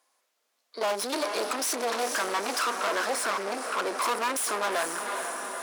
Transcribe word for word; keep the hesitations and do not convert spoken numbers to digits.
La ville est considérée comme la métropole réformée pour les provinces wallonnes.